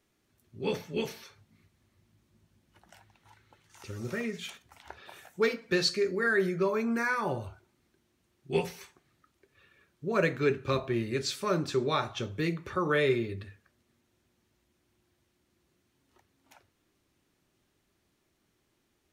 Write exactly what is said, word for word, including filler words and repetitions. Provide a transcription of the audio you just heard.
Woof, woof. Turn the page. Wait, Biscuit, where are you going now? Woof. What a good puppy. It's fun to watch a big parade.